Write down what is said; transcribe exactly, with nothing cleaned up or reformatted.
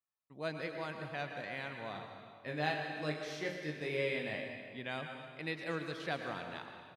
when they wanted to have the ANWA, and that like shifted the A N A, you know, and it or the Chevron now.